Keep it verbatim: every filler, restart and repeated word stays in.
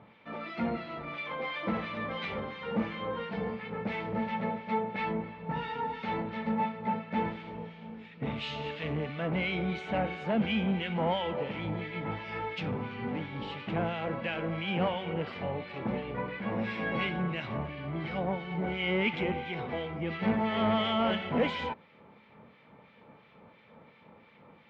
عشق من ای سرزمین مادری، جنبی شکر در میان خاک دل، ای نهان میان گریه های من.